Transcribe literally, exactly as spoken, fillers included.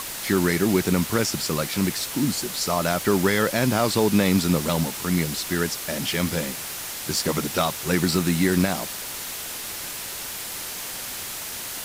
Curator with an impressive selection of exclusive, sought-after, rare, and household names in the realm of premium spirits and champagne. Discover the top flavors of the year now.